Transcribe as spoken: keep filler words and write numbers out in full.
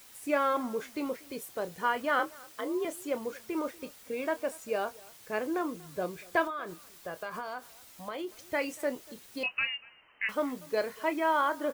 अस्यां मुष्टिमुष्टिस्पर्धायाम् अन्यस्य मुष्टिमुष्टिक्रीडकस्य कर्णं दंष्टवान्। ततः मैक् टैसन् इत्येतम् अहं गर्हया